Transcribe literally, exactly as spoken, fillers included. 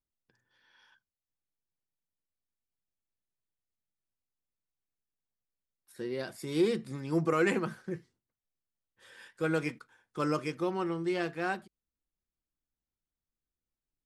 Sería, sí, ningún problema. Con lo que, con lo que como en un día acá,